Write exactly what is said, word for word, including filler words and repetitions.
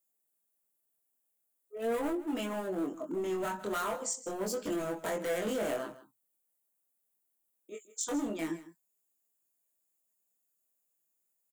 Eu, meu, meu atual esposo, que não é o pai dela, e ela. E sozinha.